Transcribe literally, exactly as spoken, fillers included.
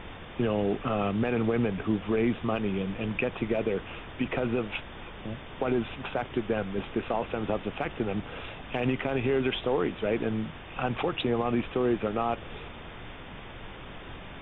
you know, uh, men and women who've raised money and, and get together because of what has affected them, this, this Alzheimer's has affected them, and you kind of hear their stories, right? And unfortunately, a lot of these stories are not